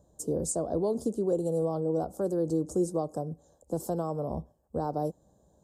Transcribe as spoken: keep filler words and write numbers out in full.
here. So I won't keep you waiting any longer. Without further ado, please welcome the phenomenal Rabbi